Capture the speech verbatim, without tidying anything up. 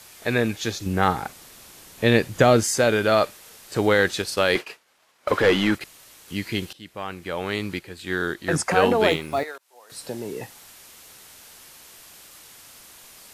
and then it's just not. And it does set it up to where it's just like, okay, you you can keep on going because you're you're it's building. It's kind of like Fire Force to me.